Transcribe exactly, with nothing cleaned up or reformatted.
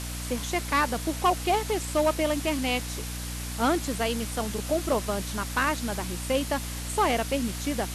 ser checada por qualquer pessoa pela internet. Antes, a emissão do comprovante na página da Receita só era permitida